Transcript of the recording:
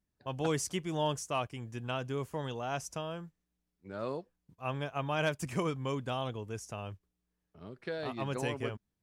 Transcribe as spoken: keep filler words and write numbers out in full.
My boy Skippy Longstocking did not do it for me last time. Nope. I'm I might have to go with Mo Donegal this time. Okay, I'm gonna take him.